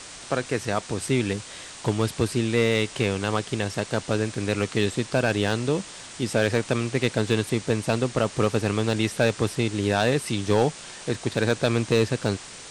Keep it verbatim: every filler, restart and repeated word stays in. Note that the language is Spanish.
para que sea posible. ¿Cómo es posible que una máquina sea capaz de entender lo que yo estoy tarareando y saber exactamente qué canción estoy pensando para poder ofrecerme una lista de posibilidades y yo escuchar exactamente esa canción?